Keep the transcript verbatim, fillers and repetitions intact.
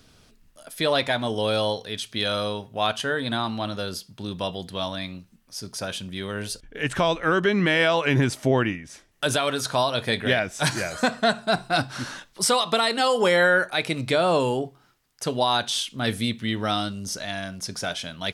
I feel like I'm a loyal H B O watcher. You know, I'm one of those blue bubble dwelling Succession viewers. It's called Urban Male in His forties. Is that what it's called? Okay, great. Yes, yes. So, but I know where I can go to watch my Veep reruns and Succession. Like,